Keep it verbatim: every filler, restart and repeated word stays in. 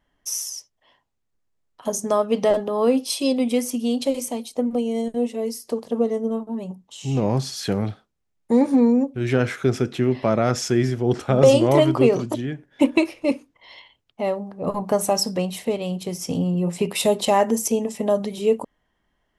às nove da noite e no dia seguinte, às sete da manhã, eu já estou trabalhando novamente. Nossa senhora. Uhum, Eu já acho cansativo parar às seis e voltar às bem nove do outro tranquilo. dia. É um, é um cansaço bem diferente, assim. E eu fico chateada, assim, no final do dia